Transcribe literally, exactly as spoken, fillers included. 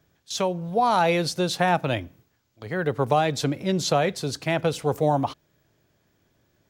So why is this happening? We're here to provide some insights as campus reform